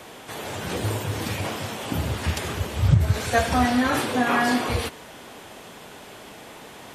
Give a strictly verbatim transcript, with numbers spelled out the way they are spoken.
Essa panela.